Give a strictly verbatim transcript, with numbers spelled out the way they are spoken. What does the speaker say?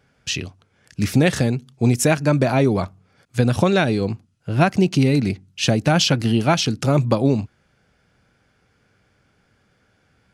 שיר. לפני כן, הוא ניצח גם באיואה, ונכון להיום, רק ניקי היילי, שהייתה השגרירה של טראמפ באום,